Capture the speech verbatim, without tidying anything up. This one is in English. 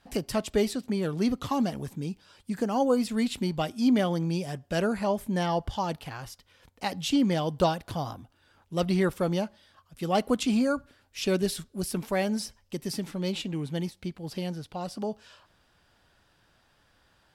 To touch base with me or leave a comment with me, you can always reach me by emailing me at betterhealthnowpodcast at gmail dot com. Love to hear from you. If you like what you hear, share this with some friends. Get this information to as many people's hands as possible.